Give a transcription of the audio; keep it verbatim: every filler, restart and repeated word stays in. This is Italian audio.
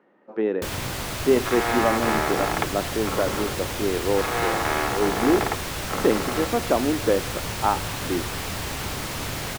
sapere se effettivamente la, la scelta giusta sia il rosso o il blu. Semplice, facciamo un test A B.